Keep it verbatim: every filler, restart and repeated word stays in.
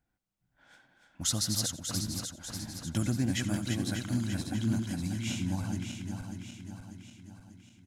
Musel jsem se uklidnit do doby, než mé oči začnou udělat nejmilší moje.